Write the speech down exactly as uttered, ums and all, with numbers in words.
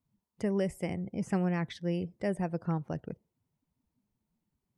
to listen if someone actually does have a conflict with